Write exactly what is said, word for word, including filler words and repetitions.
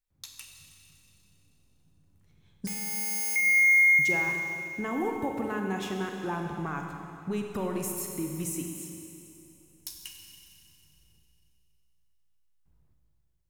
Ja na one popular national landmark wey tourists dey visit.